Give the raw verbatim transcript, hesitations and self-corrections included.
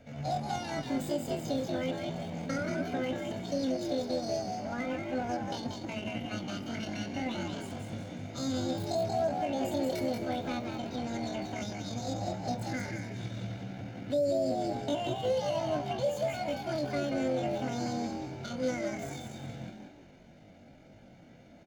Consistency torque, all torque, P M two D, water-cooled bench burner high backline apparatus. And it's capable of producing between forty-five and fifty millimeter flame, and it, it, it's hot. The Barracuda produces for twenty-five millimeter flame at most.